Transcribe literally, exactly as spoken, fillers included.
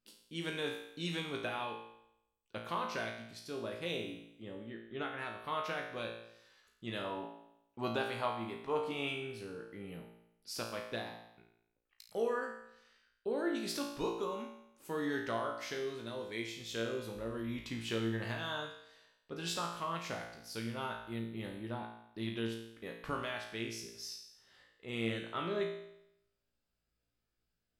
even if even without a contract, you can still like, hey, you know, you're you're not gonna have a contract, but you know, we'll definitely help you get bookings or you know stuff like that. Or or you can still book them for your dark shows and elevation shows and whatever YouTube show you're gonna have, but they're just not contracted, so you're not you, you know you're not there's you know, per match basis. And I'm gonna